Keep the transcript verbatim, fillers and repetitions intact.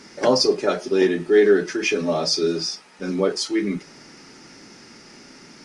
also calculated greater attrition losses than what Sweden